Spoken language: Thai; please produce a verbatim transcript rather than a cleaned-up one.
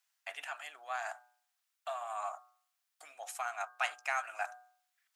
ไอ้ที่ทำให้รู้ว่าเอ่อกลุ่มหมวกฟางอ่ะไปอีกก้าวหนึ่งละ